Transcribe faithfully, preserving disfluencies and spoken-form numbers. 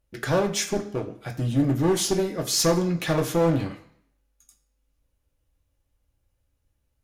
College football at the University of Southern California.